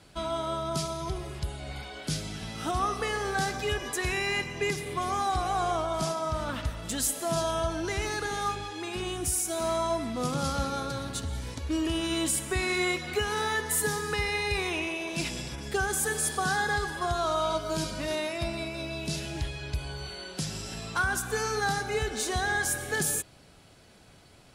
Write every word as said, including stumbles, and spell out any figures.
Hold me like you did before. Just a little means so much. Please be good to me, 'cause in spite of all the pain, I still love you just the same.